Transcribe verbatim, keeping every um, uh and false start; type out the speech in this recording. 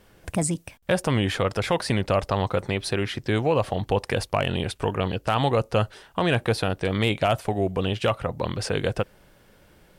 Kezik. Ezt a műsort a sokszínű tartalmakat népszerűsítő Vodafone Podcast Pioneers programja támogatta, aminek köszönhetően még átfogóbban és gyakrabban beszélgetett.